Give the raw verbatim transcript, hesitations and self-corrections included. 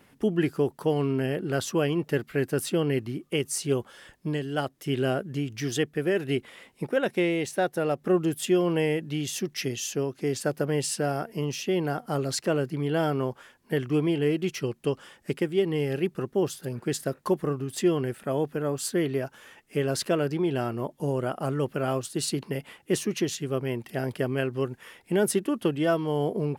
pubblico con la sua interpretazione di Ezio nell'Attila di Giuseppe Verdi, in quella che è stata la produzione di successo che è stata messa in scena alla Scala di Milano nel duemiladiciotto e che viene riproposta in questa coproduzione fra Opera Australia e la Scala di Milano, ora all'Opera House di Sydney e successivamente anche a Melbourne. Innanzitutto diamo un